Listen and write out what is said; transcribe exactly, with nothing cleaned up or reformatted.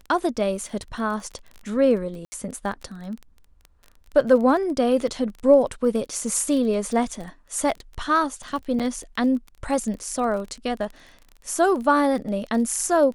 Other days had passed drearily since that time, but the one day that had brought with it Cecilia's letter set past happiness and present sorrow together so violently and so